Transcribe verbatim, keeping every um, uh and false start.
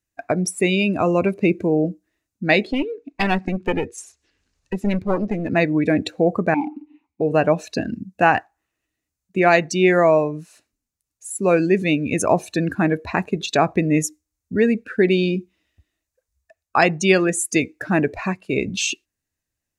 I'm seeing a lot of people making, and I think that it's it's an important thing that maybe we don't talk about all that often, that the idea of slow living is often kind of packaged up in this really pretty idealistic kind of package.